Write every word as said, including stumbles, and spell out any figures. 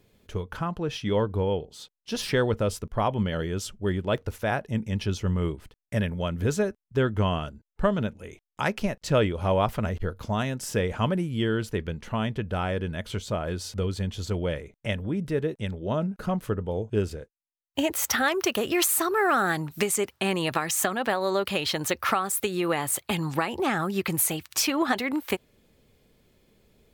to accomplish your goals. Just share with us the problem areas where you'd like the fat and inches removed. And in one visit, they're gone permanently. I can't tell you how often I hear clients say how many years they've been trying to diet and exercise those inches away. And we did it in one comfortable visit. It's time to get your summer on. Visit any of our Sonobella locations across the U S and right now you can save two hundred fifty dollars.